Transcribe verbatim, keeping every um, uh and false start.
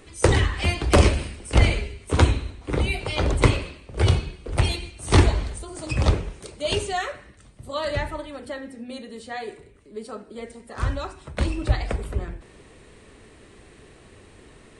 Deze, vooral jij Valerie, want jij bent in het midden, dus jij, weet je wel, jij trekt de aandacht. Deze moet jij echt oefenen.